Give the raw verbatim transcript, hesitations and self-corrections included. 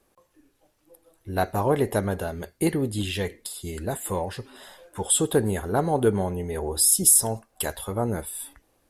La parole est à Madame Élodie Jacquier-Laforge, pour soutenir l'amendement numéro six cent quatre-vingt-neuf.